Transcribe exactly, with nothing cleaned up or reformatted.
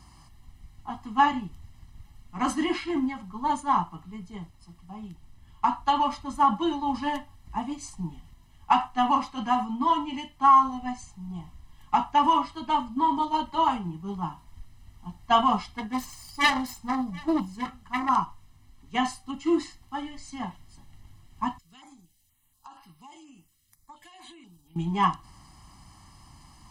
Отвори, разреши мне в глаза поглядеться твои, от того, что забыла уже о весне, от того, что давно не летала во сне, от того, что давно молодой не была, от того, что бессовестно лгут зеркала. Я стучусь в твое сердце. Отвори, отвори, покажи мне меня.